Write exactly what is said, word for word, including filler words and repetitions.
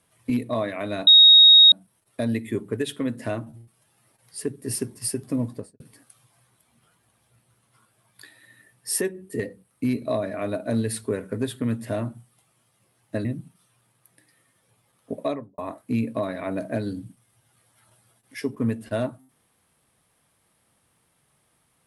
اي اي على ال كيوب قديش قيمتها؟ ستة ستة ستة نقطة ستة. ستة اي اي على ال سكوير قديش قيمتها؟ ال وأربعة اي اي على ال شو قيمتها؟